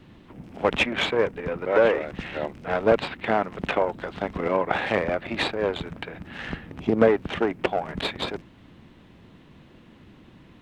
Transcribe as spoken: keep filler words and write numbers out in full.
what you said the other that's day. Right, yeah. Now, that's the kind of a talk I think we ought to have. He says that uh, he made three points. He said,